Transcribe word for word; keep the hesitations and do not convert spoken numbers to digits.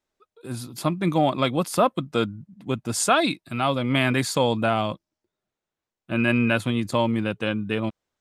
is something going like, what's up with the with the site? And I was like, man, they sold out. And then that's when you told me that they they don't